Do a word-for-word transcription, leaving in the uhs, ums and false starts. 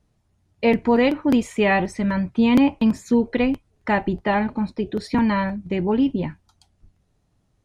El Poder Judicial se mantiene en Sucre, capital constitucional de Bolivia.